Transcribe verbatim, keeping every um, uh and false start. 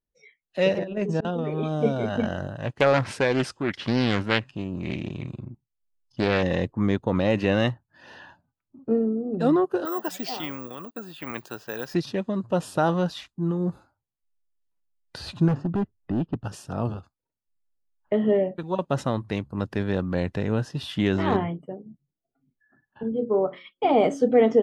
É legal, é uma... aquelas séries curtinhas, né? Que, que é meio comédia, né? Eu Hum, nunca, eu nunca assisti, legal. eu nunca assisti muito essa série. Eu assistia quando passava, acho que no, acho que no S B T que passava. Aham. Chegou a passar um tempo na T V aberta, eu assistia às vezes. Ah, então, de boa. É, Supernatural